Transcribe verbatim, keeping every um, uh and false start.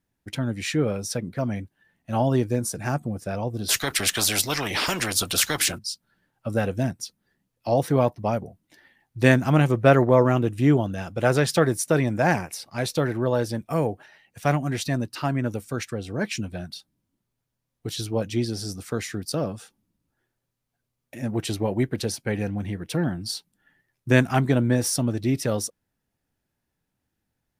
return of Yeshua, the second coming, and all the events that happen with that, all the descriptors, because there's literally hundreds of descriptions of that event all throughout the Bible, then I'm going to have a better, well-rounded view on that. But as I started studying that, I started realizing, oh, if I don't understand the timing of the first resurrection event, which is what Jesus is the first fruits of, and which is what we participate in when he returns, then I'm going to miss some of the details